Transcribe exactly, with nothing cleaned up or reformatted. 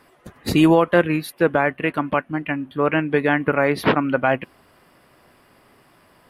Seawater reached the battery compartment and chlorine began to rise from the battery.